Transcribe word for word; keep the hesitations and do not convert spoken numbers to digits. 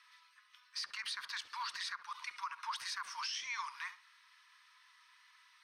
Σκέψε αυτές πώς τις αποτύπωνε, πώς τις αφοσίωνε.